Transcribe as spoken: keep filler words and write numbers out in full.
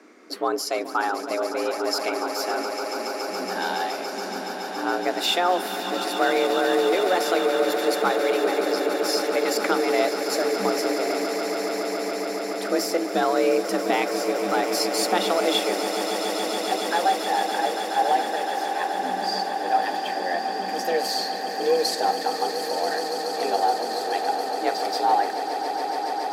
There's one save file, they will be in this game also. Uh, uh, got the shelf, which is where you learn new wrestling moves just by reading magazines. They just come in at certain points of the game. Twisted belly to back suplex, special issue. I, I like that. I, I like that it doesn't happen. We don't have to trigger it. Because there's new stuff to hunt for in the levels to make up. Yep. So it's not like